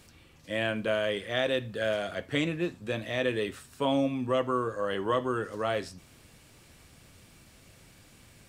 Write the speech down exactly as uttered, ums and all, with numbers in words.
And I added, uh, I painted it, then added a foam rubber or a rubberized